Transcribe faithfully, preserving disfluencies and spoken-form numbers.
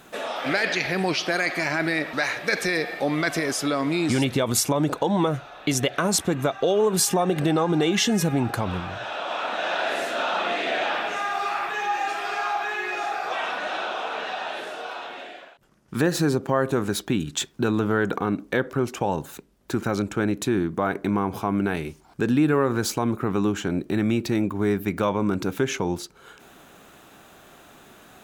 وجه مشترک همه وحدت امت اسلامی. Unity of Islamic Ummah is the aspect that all of Islamic denominations have in common. This is a part of the speech delivered on April twelfth, twenty twenty-two by Imam Khamenei, the leader of the Islamic Revolution, in a meeting with the government officials